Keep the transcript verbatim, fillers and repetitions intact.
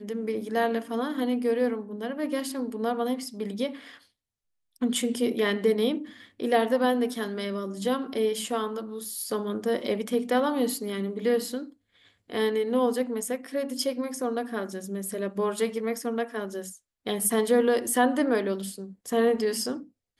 edindiğim bilgilerle falan hani görüyorum bunları ve gerçekten bunlar bana hepsi bilgi. Çünkü yani deneyim. İleride ben de kendime ev alacağım. E, şu anda bu zamanda evi tek de alamıyorsun yani biliyorsun. Yani ne olacak mesela kredi çekmek zorunda kalacağız mesela borca girmek zorunda kalacağız. Yani sence öyle sen de mi öyle olursun? Sen ne diyorsun?